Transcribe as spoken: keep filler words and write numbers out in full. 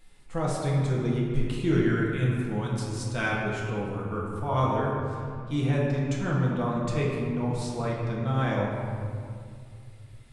Trusting to the peculiar influence established over her father, he had determined on taking no slight denial.